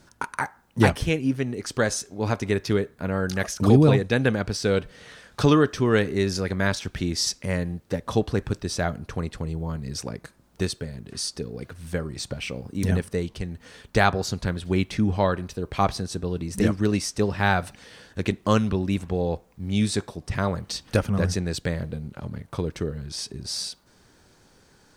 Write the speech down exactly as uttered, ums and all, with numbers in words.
I, yeah. I can't even express. We'll have to get to it on our next Coldplay Addendum episode. Coloratura is like a masterpiece, and that Coldplay put this out in twenty twenty-one is like, this band is still like very special. Even yeah. if they can dabble sometimes way too hard into their pop sensibilities, they yeah. really still have like an unbelievable musical talent Definitely. that's in this band. And oh my, Coloratura is is